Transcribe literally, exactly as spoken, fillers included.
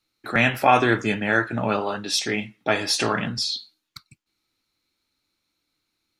"grandfather of the American oil industry" by historians.